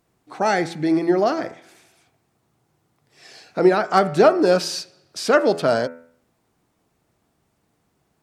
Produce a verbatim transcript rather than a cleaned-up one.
Christ being in your life. I mean, I, I've done this several times.